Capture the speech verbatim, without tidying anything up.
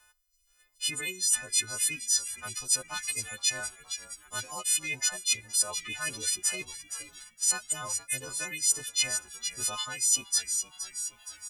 She raised her to her feet and put her back in her chair, and artfully entrenching herself behind a little table, sat down in a very stiff chair with a high seat.